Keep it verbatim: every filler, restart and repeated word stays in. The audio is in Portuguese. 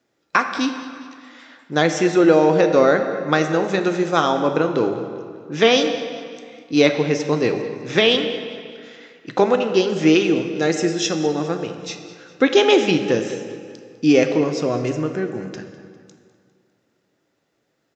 Aqui. Narciso olhou ao redor, mas não vendo Viva Alma, bradou: Vem! E Eco respondeu: Vem! E como ninguém veio, Narciso chamou novamente: Por que me evitas? E Eco lançou a mesma pergunta.